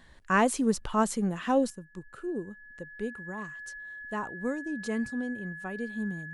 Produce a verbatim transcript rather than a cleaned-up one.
As he was passing the house of Buku, the big rat, that worthy gentleman invited him in.